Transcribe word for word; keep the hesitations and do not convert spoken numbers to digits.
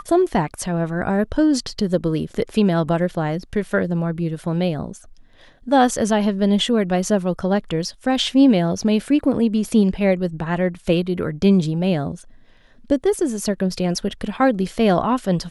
Some facts, however, are opposed to the belief that female butterflies prefer the more beautiful males. Thus, as I have been assured by several collectors, fresh females may frequently be seen paired with battered, faded, or dingy males. But this is a circumstance which could hardly fail often to